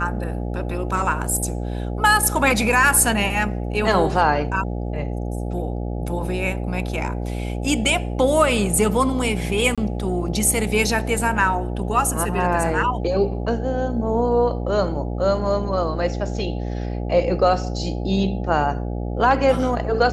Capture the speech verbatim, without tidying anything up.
pelo palácio. Mas como é de graça, né? Eu Não, vou, vai. É. Vou, vou ver como é que é. E depois eu vou num evento de cerveja artesanal. Tu gosta de cerveja Ai, artesanal? Eu amo, amo, amo, amo, amo. Mas tipo assim, é, eu gosto de I P A. Lager não, eu gosto